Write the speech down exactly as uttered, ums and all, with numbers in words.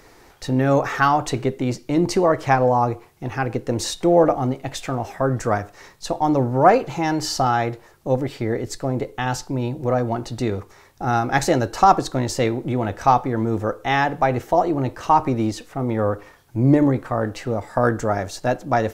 to know how to get these into our catalog and how to get them stored on the external hard drive. So on the right hand side over here, it's going to ask me what I want to do. Um, actually on the top it's going to say you want to copy or move or add. By default you want to copy these from your memory card to a hard drive. So that's by default.